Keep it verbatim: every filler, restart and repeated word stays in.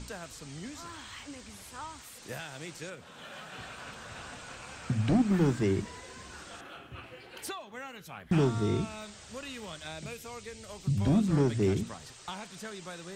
To have some music. Oh, I'm exhausted. Yeah, me too. W. So we're out of time. W. Uh, what do you want? Uh, both organ or composer or big cash prize? I have to tell you, by the way.